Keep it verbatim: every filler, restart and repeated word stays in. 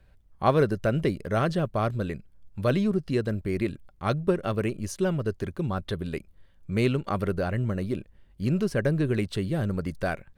அவரது தந்தை ராஜா பார்மலின் வலியுறுத்தியதன் பேரில் அக்பர் அவரை இஸ்லாம் மதத்திற்கு மாற்றவில்லை, மேலும் அவரது அரண்மனையில் இந்து சடங்குகளைச் செய்ய அனுமதித்தார்.